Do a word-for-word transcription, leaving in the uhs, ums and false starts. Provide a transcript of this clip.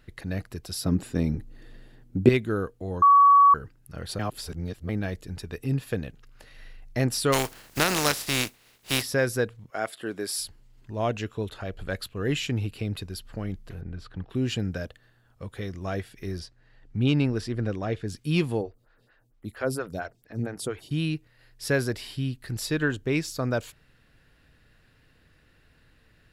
connected to something bigger or or something into the infinite. And so nonetheless, he he says that after this logical type of exploration, he came to this point and this conclusion that, okay, life is meaningless, even that life is evil because of that. And then so he says that he considers, based on that